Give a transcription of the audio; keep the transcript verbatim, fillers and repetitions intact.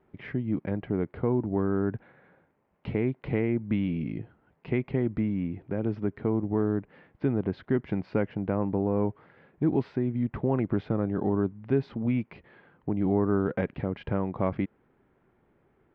Make sure you enter the code word K K B. K K B, that is the code word. It's in the description section down below. It will save you twenty percent on your order this week when you order at Couchtown Coffee.